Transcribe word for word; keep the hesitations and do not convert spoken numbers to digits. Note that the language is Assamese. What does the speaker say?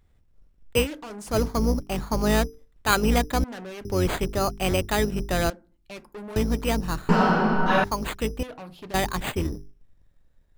এই অঞ্চলসমূহ এসময়ত তামিলাকাম নামেৰে পৰিচিত এলেকাৰ ভিতৰত এক উমৈহতীয়া ভাষা আৰু সংস্কৃতিৰ অংশীদাৰ আছিল।